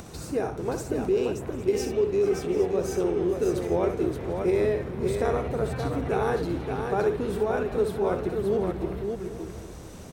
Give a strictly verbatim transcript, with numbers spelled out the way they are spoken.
Mas também esse modelo de inovação no transporte é buscar atratividade para que o usuário do transporte público